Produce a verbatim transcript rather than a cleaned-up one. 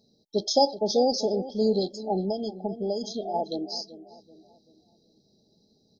The track was also included on many compilation albums.